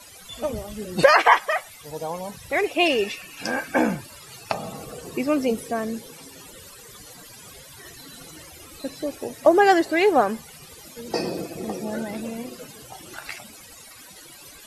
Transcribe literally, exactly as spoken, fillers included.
Hold that one on? They're in a cage. These ones need sun. That's so cool. Oh my god, there's three of them. There's one right here.